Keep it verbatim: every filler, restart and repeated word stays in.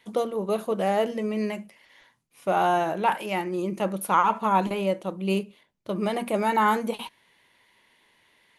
أفضل وباخد أقل منك، فلأ يعني أنت بتصعبها عليا. طب ليه؟ طب ما أنا كمان عندي